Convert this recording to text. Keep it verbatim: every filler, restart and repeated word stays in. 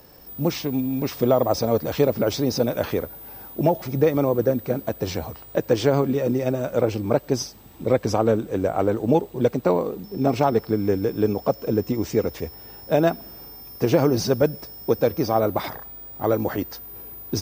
مش مش في الاربع سنوات الاخيره، في العشرين سنه الاخيره. وموقفي دائما وابدا كان التجاهل، التجاهل لاني انا رجل مركز مركز على على الامور. ولكن تو نرجع لك للنقاط التي اثيرت فيها. انا تجاهل الزبد والتركيز على البحر، على المحيط.